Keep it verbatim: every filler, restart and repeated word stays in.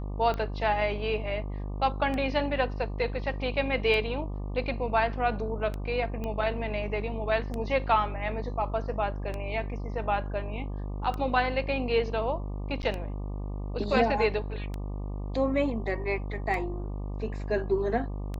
बहुत अच्छा है, ये है। तो आप कंडीशन भी रख सकते हो कि अच्छा ठीक है मैं दे रही हूँ लेकिन मोबाइल थोड़ा दूर रख के, या फिर मोबाइल में नहीं दे रही हूँ, मोबाइल से मुझे काम है, मुझे पापा से बात करनी है या किसी से बात करनी है, आप मोबाइल लेके इंगेज रहो किचन में, उसको ऐसे या दे दो प्लेट। तो मैं इंटरनेट टाइम फिक्स कर दूंगा ना,